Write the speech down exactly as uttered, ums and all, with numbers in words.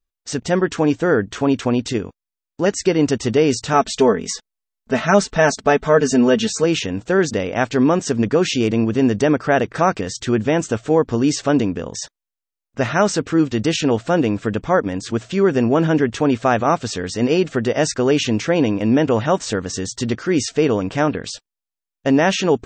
September twenty-third, twenty twenty-two. Let's get into today's top stories. The House passed bipartisan legislation Thursday after months of negotiating within the Democratic caucus to advance the four police funding bills. The House approved additional funding for departments with fewer than one hundred twenty-five officers and aid for de-escalation training and mental health services to decrease fatal encounters. A national